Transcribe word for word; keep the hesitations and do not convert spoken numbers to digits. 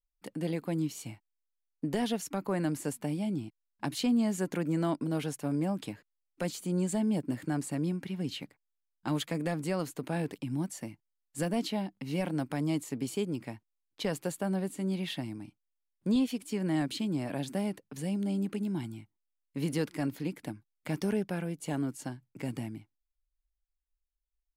далеко не все. Даже в спокойном состоянии общение затруднено множеством мелких, почти незаметных нам самим привычек. А уж когда в дело вступают эмоции, задача верно понять собеседника часто становится нерешаемой. Неэффективное общение рождает взаимное непонимание, ведет к конфликтам, которые порой тянутся годами.